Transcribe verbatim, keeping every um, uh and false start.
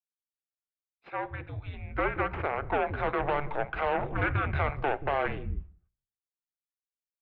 ชาวเบดูอินได้รักษากองคาราวานของเขาและเดินทางต่อไป